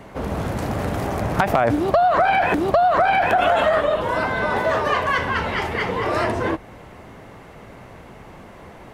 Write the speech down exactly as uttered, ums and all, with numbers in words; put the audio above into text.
High five.